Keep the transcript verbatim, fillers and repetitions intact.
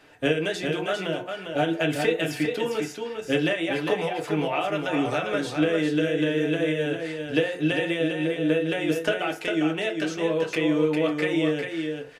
نجد أن الفئة في تونس لا يحكمه في المعارضة يهمش، لا لا لا لا لا لا يستدعى كي يناقش وكي